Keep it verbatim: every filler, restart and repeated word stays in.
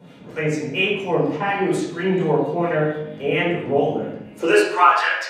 Place an Acorn patio screen door corner and roller. For this project,